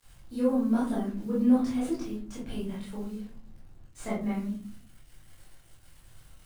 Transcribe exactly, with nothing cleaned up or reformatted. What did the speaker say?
"Your mother would not hesitate to pay that for you," said Mary.